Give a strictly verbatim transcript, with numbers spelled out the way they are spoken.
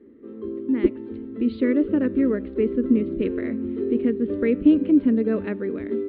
Next, be sure to set up your workspace with newspaper, because the spray paint can tend to go everywhere.